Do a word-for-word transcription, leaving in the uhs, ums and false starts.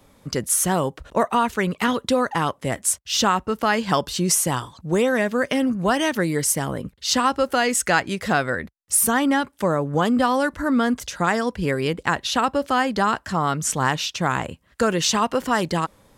soap, or offering outdoor outfits, Shopify helps you sell. Wherever and whatever you're selling, Shopify's got you covered. Sign up for a one dollar per month trial period at shopify.com slash try. Go to shopify dot com.